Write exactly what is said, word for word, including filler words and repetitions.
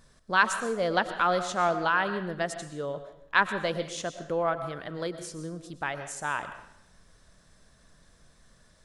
Lastly, they left Ali Shar lying in the vestibule after they had shut the door on him and laid the saloon key by his side.